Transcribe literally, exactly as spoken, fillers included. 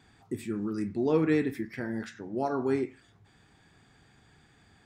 if you're really bloated, if you're carrying extra water weight,